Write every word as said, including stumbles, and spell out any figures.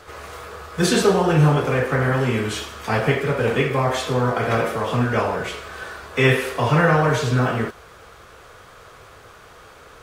This is the welding helmet that I primarily use. I picked it up at a big box store. I got it for one hundred dollars. If one hundred dollars is not in your